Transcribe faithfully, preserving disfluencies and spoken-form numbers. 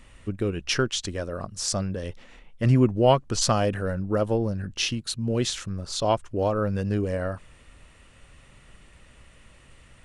would go to church together on Sunday, and he would walk beside her and revel in her cheeks moist from the soft water and the new air.